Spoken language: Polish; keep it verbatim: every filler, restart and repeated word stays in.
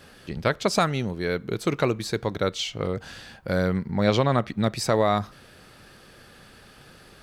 dzień, tak? Czasami mówię, córka lubi sobie pograć. Moja żona napi- napisała